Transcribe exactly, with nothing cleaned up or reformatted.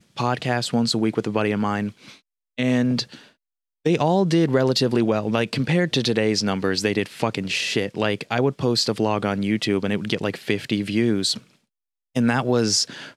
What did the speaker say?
podcast once a week with a buddy of mine, and they all did relatively well. Like, compared to today's numbers, they did fucking shit. Like, I would post a vlog on YouTube and it would get like fifty views. And that was